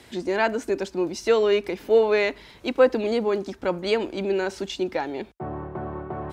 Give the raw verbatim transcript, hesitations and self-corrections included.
жизнерадостные, то, что мы веселые, кайфовые, и поэтому не было никаких проблем именно с учениками.